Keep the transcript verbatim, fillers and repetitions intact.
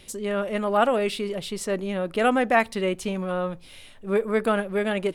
You know, in a lot of ways, she she said, you know, get on my back today, team. Um, we're, we're gonna we're gonna get